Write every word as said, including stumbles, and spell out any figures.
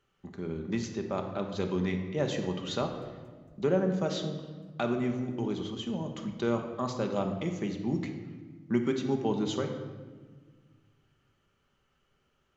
Donc euh, n'hésitez pas à vous abonner et à suivre tout ça. De la même façon, abonnez-vous aux réseaux sociaux, hein, Twitter, Instagram et Facebook. Le petit mot pour The Stray.